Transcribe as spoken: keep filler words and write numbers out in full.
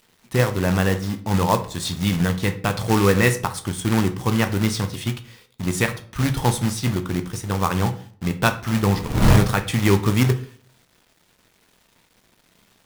terre de la maladie en Europe. Ceci dit, il n'inquiète pas trop l'O M S parce que selon les premières données scientifiques, il est certes plus transmissible que les précédents variants, mais pas plus dangereux. Une autre actu liée au Covid,